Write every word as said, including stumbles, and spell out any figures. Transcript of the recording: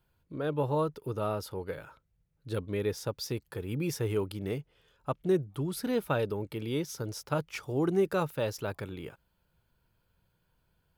मैं बहुत उदास हो गया जब मेरे सबसे करीबी सहयोगी ने अपने दूसरे फ़ायदों के लिए संस्था छोड़ने का फैसला कर लिया।